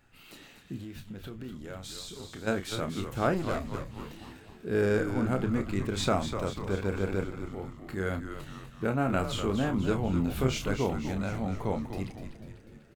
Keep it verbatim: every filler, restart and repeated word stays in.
gift med Tobias och verksam i Thailand. Hon hade mycket intressant att berätta och bland annat så nämnde hon första gången när hon kom till